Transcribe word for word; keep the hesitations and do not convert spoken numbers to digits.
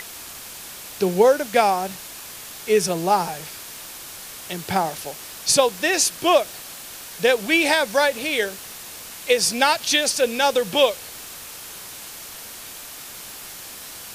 The Word of God is alive and powerful. So this book that we have right here is not just another book.